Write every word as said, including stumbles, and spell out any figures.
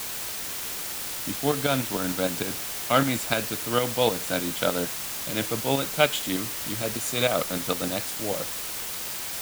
Before guns were invented, armies had to throw bullets at each other, and if a bullet touched you, you had to sit out until the next war.